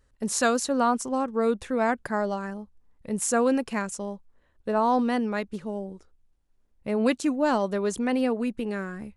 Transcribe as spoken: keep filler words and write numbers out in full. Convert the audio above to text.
And so Sir Launcelot rode throughout Carlisle, and so in the castle, that all men might behold. And wit you well there was many a weeping eye,